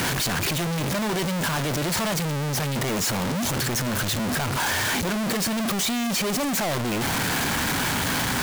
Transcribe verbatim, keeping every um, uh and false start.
자, 기존에 있던 오래된 가게들이 사라지는 현상에 대해서 어떻게 생각하십니까? 여러분께서는 도시 재생 사업이